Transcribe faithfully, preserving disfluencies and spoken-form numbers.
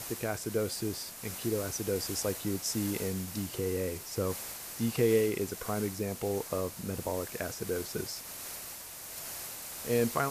lactic acidosis and ketoacidosis like you would see in D K A. So D K A is a prime example of metabolic acidosis. And finally,